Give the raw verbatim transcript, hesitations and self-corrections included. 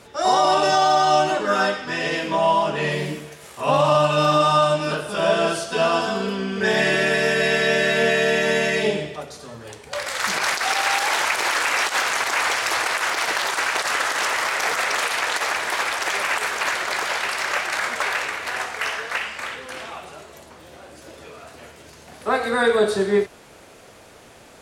All on a bright May morning, all on the first of May. Huxtable May. Thank you very much, everyone.